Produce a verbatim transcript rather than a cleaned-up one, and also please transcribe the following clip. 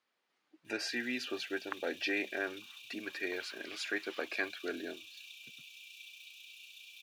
The series was written by J. M. DeMatteis and illustrated by Kent Williams.